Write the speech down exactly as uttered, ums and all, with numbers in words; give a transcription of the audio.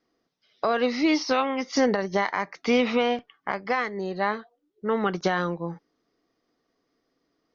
Olvis wo mu itsinda rya Active aganira na Umuryango.